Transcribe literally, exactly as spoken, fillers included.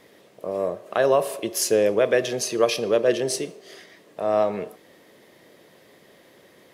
Uh, I L O F, it's a web agency, Russian web agency. Um,